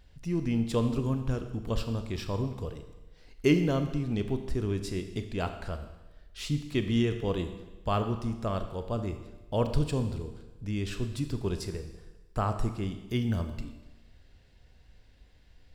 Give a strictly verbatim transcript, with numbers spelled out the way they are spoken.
তৃতীয় দিন চন্দ্রঘণ্টার উপাসনাকে স্মরণ করে। এই নামটির নেপথ্যে রয়েছে একটি আখ্যান। শিবকে বিয়ের পরে পার্বতী তাঁর কপালে অর্ধচন্দ্র দিয়ে সজ্জিত করেছিলেন, তা থেকেই এই নামটি।